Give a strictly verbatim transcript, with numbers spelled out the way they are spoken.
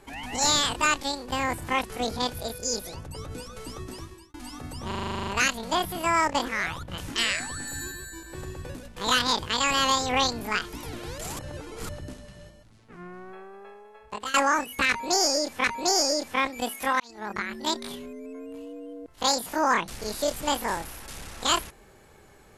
Yeah, dodging those first three hits is easy. Uh, dodging this is a little bit hard. Uh, ow. I got hit. I don't have any rings left. But that won't stop me from me from destroying Robotnik. Phase four. He shoots missiles. Yep.